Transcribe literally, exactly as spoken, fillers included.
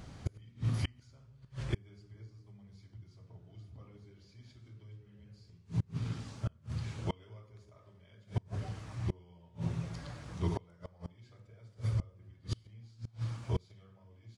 fixa e despesas do município de Santo Augusto para o exercício de dois mil e vinte e cinco. Vou ler o atestado médico do, do colega Maurício, atesta para devidos fins o senhor Maurício